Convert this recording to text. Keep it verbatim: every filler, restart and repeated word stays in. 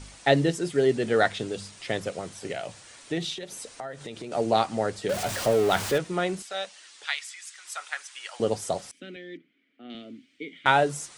And this is really the direction this transit wants to go. This shifts our thinking a lot more to a collective mindset. Pisces can sometimes be a little self-centered. Um, it has